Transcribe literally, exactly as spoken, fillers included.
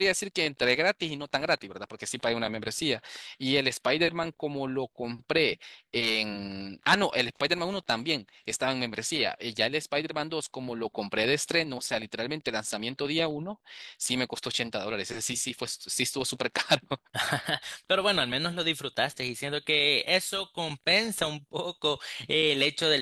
decir que entre gratis y no tan gratis, ¿verdad? Porque sí pagué una membresía. Y el Spider-Man, como lo compré en... Ah, no, el Spider-Man uno también estaba en membresía. Y ya el Spider-Man dos, como lo compré de estreno, o sea, literalmente lanzamiento día uno, sí me costó ochenta dólares. Ese sí, sí, fue, sí estuvo súper caro. Pero bueno, al menos lo disfrutaste y siento que eso compensa un poco eh, el hecho del